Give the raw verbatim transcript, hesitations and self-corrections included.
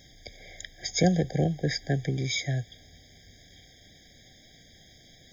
Сделай громкость на пятьдесят.